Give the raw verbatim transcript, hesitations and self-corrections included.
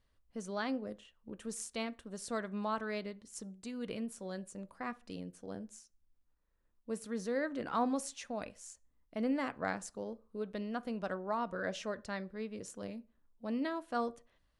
His language, which was stamped with a sort of moderated, subdued insolence and crafty insolence, was reserved and almost choice, and in that rascal, who had been nothing but a robber a short time previously, one now felt